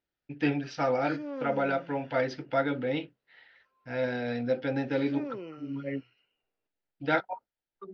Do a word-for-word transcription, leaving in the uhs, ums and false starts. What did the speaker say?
Em termos de salário, trabalhar Hum. para um país que paga bem, eh, independente ali do Hum. dá